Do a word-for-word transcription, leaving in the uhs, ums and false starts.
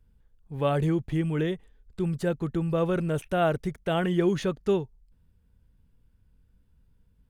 वाढीव फीमुळे तुमच्या कुटुंबावर नसता आर्थिक ताण येऊ शकतो.